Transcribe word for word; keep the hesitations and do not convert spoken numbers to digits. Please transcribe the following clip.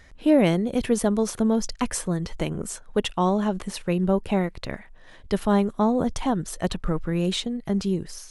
Herein it resembles the most excellent things, which all have this rainbow character, defying all attempts at appropriation and use.